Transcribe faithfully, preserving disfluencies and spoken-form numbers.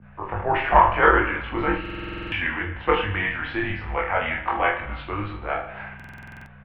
for, for horse-drawn carriages was a huge issue, especially major cities, and like how do you collect and dispose of that?